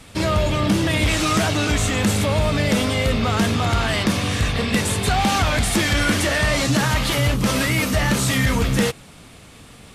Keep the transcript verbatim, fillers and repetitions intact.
Over me, the revolution's forming in my mind, and it starts today, and I can't believe that you would think